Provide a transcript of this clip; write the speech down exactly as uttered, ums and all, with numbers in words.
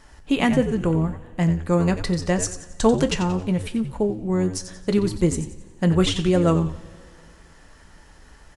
He entered the door, and, going up to his desk, told the child in a few cold words that he was busy, and wished to be alone.